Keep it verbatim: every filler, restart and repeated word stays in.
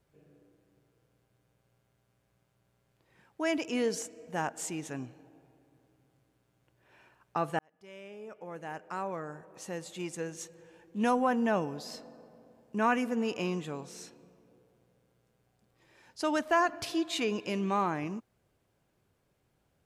When is that season? Of that day or that hour, says Jesus, no one knows, not even the angels. So with that teaching in mind,